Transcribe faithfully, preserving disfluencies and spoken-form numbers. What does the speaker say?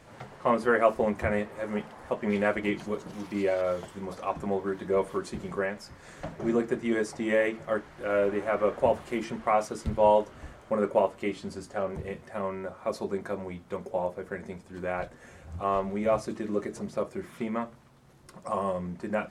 Colin was very helpful in kind of having me, helping me navigate what would be uh, the most optimal route to go for seeking grants. We looked at the U S D A. Our, uh, they have a qualification process involved. One of the qualifications is town town household income. We don't qualify for anything through that. Um, we also did look at some stuff through FEMA. Um, did not